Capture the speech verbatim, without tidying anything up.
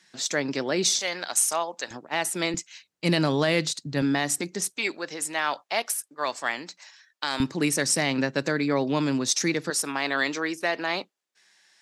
strangulation, assault, and harassment in an alleged domestic dispute with his now ex-girlfriend. Um, police are saying that the thirty-year-old woman was treated for some minor injuries that night.